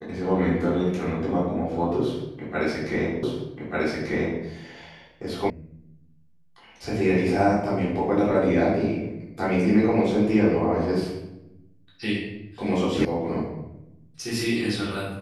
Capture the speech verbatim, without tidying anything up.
ese momento en el que uno toma como fotos, me parece que, me parece que es como, se fideliza también un poco a la realidad y también tiene como un sentido, ¿no? A veces como sociólogo, ¿no?